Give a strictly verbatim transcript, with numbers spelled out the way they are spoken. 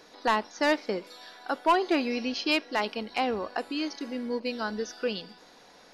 Flat surface. A pointer usually shaped like an arrow appears to be moving on the screen.